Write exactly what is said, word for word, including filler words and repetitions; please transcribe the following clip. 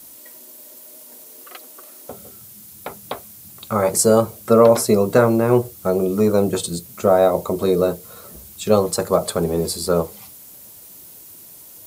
Alright, so they're all sealed down now. I'm going to leave them just to dry out completely. Should only take about twenty minutes or so.